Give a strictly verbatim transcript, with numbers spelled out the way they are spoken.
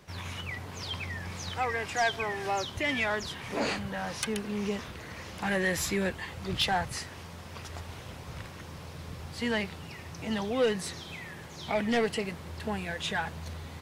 Now we're going to try from about ten yards and uh, see what we can get out of this, see what good shots. See, like, in the woods, I would never take a twenty yard shot.